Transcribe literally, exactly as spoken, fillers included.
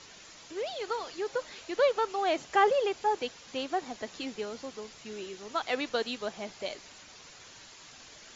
Really, you know, you don't, you don't even know. Eh, Scarly later, they, they even have the kids. They also don't feel it. You know, not everybody will have that.